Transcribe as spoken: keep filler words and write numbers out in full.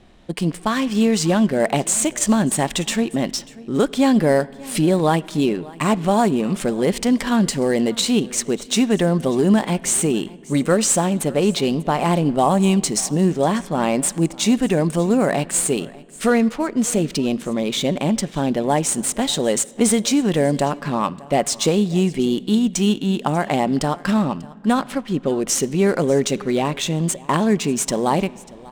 Looking five years younger at six months after treatment. Look younger, feel like you. Add volume for lift and contour in the cheeks with Juvederm Voluma X C. Reverse signs of aging by adding volume to smooth laugh lines with Juvederm Volure X C. For important safety information and to find a licensed specialist, visit Juvederm dot com. That's J U V E D E R M dot com. Not for people with severe allergic reactions, allergies to light